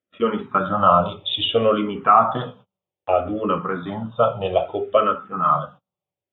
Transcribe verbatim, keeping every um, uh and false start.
Le competizioni stagionali si sono limitate ad una presenza nella Coppa nazionale.